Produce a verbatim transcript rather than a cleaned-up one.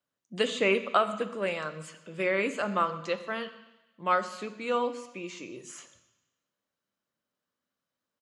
The shape of the glands varies among different marsupial species.